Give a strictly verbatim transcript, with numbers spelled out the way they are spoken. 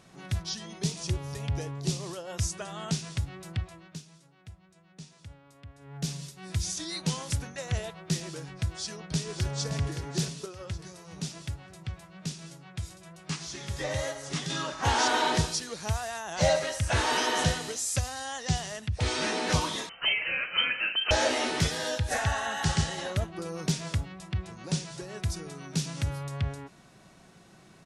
She makes you think that you're a star. She wants the neck, baby. She'll pay the check and get the car. She gets you high, gets you high. Every sign, every sign. You know you having a good time. Like that too.